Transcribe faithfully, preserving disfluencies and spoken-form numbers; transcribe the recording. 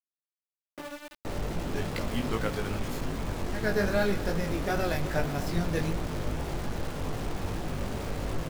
del Cabildo Catedralicio. La catedral está dedicada a la encarnación del